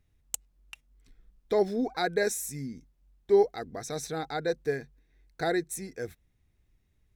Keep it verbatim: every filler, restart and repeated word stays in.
Tɔʋu aɖe si to agbasasra aɖe te. Kaɖiti